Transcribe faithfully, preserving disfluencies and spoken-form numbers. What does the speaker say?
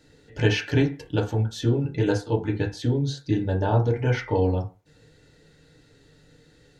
Prescret la funcziun e las obligaziuns dil menader da scola.